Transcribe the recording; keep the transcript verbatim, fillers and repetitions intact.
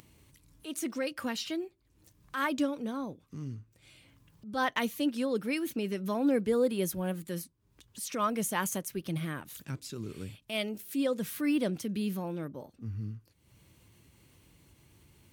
It's a great question. I don't know. Mm. But I think you'll agree with me that vulnerability is one of the strongest assets we can have. Absolutely. And feel the freedom to be vulnerable. Mm-hmm.